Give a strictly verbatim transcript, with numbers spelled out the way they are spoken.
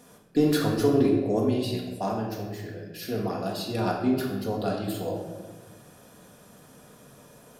槟城中林国民型华文中学是马来西亚槟城州的一所